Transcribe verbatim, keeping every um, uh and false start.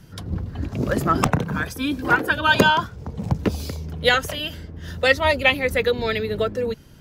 It's my husband's car. See what I'm talking about, y'all? Y'all see? But I just want to get out here and say good morning. We can go through the week.